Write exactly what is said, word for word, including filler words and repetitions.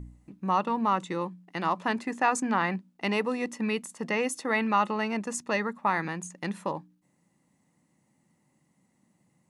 Model module in Allplan two thousand nine enable you to meet today's terrain modeling and display requirements in full.